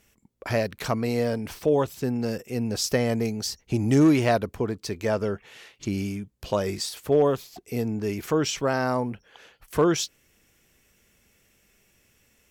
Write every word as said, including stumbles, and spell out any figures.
had come in fourth in the in the standings. He knew he had to put it together. He placed fourth in the first round, first